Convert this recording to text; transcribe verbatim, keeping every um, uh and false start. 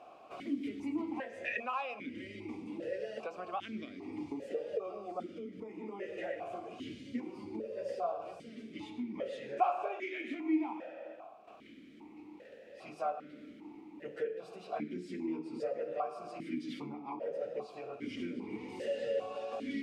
Äh, nein! Das war der Anwalt. Irgendjemand irgendwelche Neuigkeiten für mich. Es war... Ich bin Maschine. Was will die denn schon wieder? Sie sagt, du könntest dich ein bisschen mehr zusammenreißen. Sie fühlt sich von der Arbeitsatmosphäre gestört.